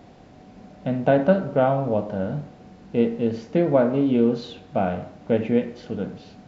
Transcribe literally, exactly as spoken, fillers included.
entitled Groundwater it is still widely used by graduate students